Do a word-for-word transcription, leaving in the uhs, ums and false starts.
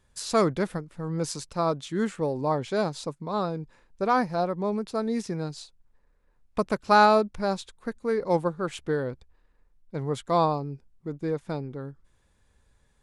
So different from Missus Todd's usual largesse of mind that I had a moment's uneasiness. But the cloud passed quickly over her spirit, and was gone with the offender.